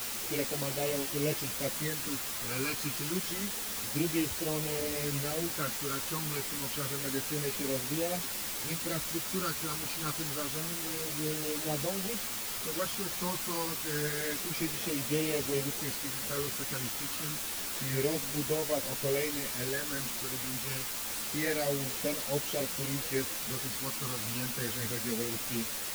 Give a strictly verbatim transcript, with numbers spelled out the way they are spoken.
które pomagają leczyć pacjentów, leczyć ludzi. Z drugiej strony nauka, która ciągle w tym obszarze medycyny się rozwija, infrastruktura, która musi na tym nadążyć, to właśnie to, co tu się dzisiaj dzieje w Wojewódzkim Szpitalu Specjalistycznym, czyli rozbudowa o kolejny element, który będzie wspierał ten obszar, który już jest dosyć mocno rozwinięty, jeżeli chodzi o wojewódzki